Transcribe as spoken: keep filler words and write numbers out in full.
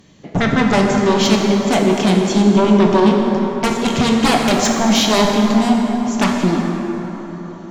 Proper ventilation inside the canteen during the day, as it can get excruciatingly stuffy.